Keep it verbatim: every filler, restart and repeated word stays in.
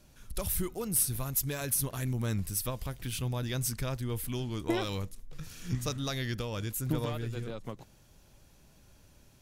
Doch für uns waren es mehr als nur ein Moment. Es war praktisch nochmal die ganze Karte überflogen. Oh Gott. Es hat lange gedauert. Jetzt sind du wir aber wieder hier.